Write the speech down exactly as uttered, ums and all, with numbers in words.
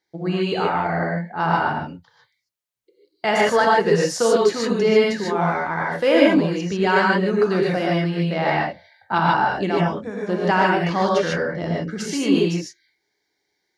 we are, um, as collectivists, so tuned into our, our families beyond the nuclear family that, uh, you know, the dominant culture then perceives.